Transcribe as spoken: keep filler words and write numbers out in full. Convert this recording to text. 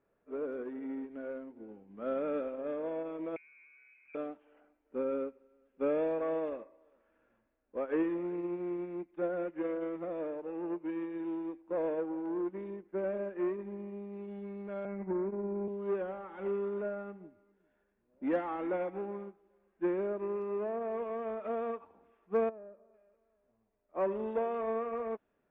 بينهما وما تأثرا وإن تجهر بالقول فإنه يعلم يعلم السر وأخفى الله